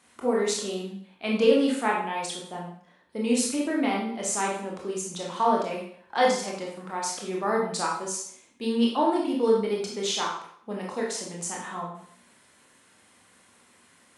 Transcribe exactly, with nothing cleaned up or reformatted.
Porters came and daily fraternized with them. The newspaper men, aside from the police and Jim Holliday, a detective from Prosecutor Barden's office, being the only people admitted to the shop when the clerks had been sent home.